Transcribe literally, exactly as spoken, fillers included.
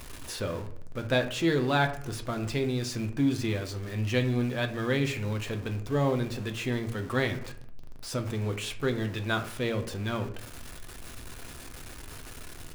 so, but that cheer lacked the spontaneous enthusiasm and genuine admiration which had been thrown into the cheering for Grant, something which Springer did not fail to note.